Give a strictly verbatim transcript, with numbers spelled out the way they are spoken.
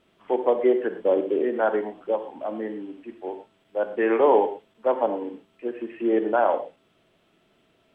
propagated by the N R M government, I mean people, that the law governing K C C A now